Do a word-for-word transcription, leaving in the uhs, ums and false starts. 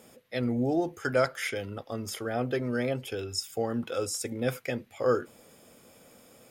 And wool production on surrounding ranches formed a significant part.